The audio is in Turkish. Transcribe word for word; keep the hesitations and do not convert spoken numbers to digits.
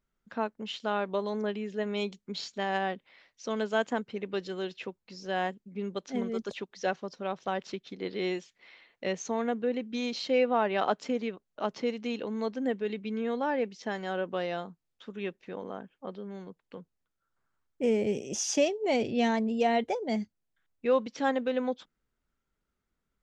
Kalkmışlar, balonları izlemeye gitmişler. Sonra zaten peri bacaları çok güzel. Gün batımında da Evet. çok güzel fotoğraflar çekiliriz. Ee, sonra böyle bir şey var ya, Atari, Atari değil, onun adı ne? Böyle biniyorlar ya bir tane arabaya. Tur yapıyorlar. Adını unuttum. Ee, şey mi yani yerde mi? Yo, bir tane böyle motor